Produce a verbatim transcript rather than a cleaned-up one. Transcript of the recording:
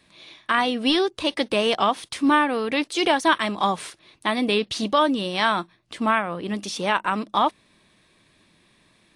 I will take a day off tomorrow를 줄여서 I'm off. 나는 내일 비번이에요. tomorrow 이런 뜻이에요. I'm off.